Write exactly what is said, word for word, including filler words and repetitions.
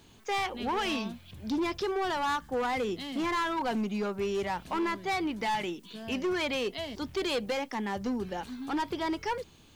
te woi ginya kimole wakwa ri ni ararugamirio wira ona teni ndari ithuiri tutire mbere kana thutha ona tigani kam